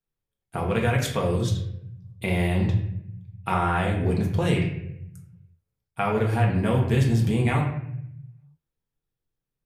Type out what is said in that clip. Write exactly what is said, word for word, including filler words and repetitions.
I would have got exposed and I wouldn't have played. I would have had no business being out